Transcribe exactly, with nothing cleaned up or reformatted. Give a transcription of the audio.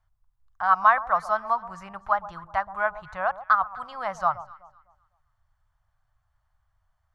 আমাৰ প্ৰজন্মক বুজি নোপোৱা দেউতাকবোৰৰ ভিতৰত আপুনিও এজন।